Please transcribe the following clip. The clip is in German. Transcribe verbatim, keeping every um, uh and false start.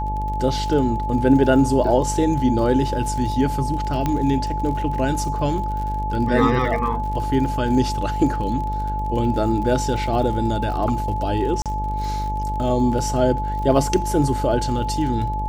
Das stimmt. Und wenn wir dann so ja. aussehen wie neulich, als wir hier versucht haben, in den Techno-Club reinzukommen, dann werden ja, wir ja, genau. auf jeden Fall nicht reinkommen. Und dann wäre es ja schade, wenn da der Abend vorbei ist. Ähm, weshalb, ja, was gibt's denn so für Alternativen?